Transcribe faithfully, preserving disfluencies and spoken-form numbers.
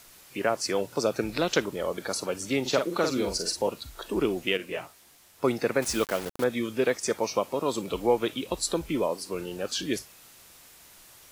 piracją. Poza tym, dlaczego miałaby kasować zdjęcia ukazujące sport, który uwielbia? Po interwencji lokalnych mediów dyrekcja poszła po rozum do głowy i odstąpiła od zwolnienia trzydziestu